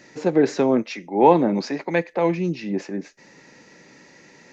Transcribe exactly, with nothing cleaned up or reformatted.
essa versão antigona, não sei como é que tá hoje em dia, se eles